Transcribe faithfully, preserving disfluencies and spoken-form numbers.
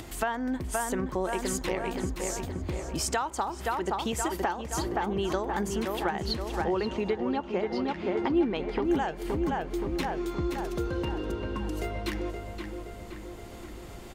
Fun, fun simple fun, experience. experience. You start off start with a piece of felt, a needle and some thread, all included in your kit, and you make your glove.